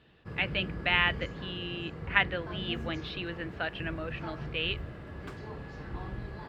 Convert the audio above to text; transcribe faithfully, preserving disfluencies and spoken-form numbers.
I think bad that he had to leave when she was in such an emotional state.